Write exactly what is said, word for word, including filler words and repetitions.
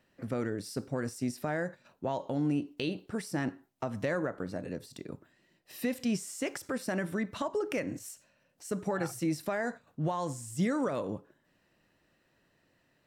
voters support a ceasefire, while only eight percent of their representatives do. fifty-six percent of Republicans support wow. a ceasefire, while zero